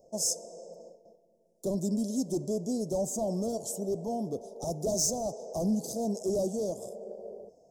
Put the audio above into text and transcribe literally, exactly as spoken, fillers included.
Quand des milliers de bébés et d'enfants meurent sous les bombes à Gaza, en Ukraine et ailleurs,